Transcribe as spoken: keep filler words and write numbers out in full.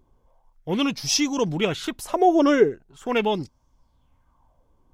오늘은 주식으로 무려 십삼억 원을 손해본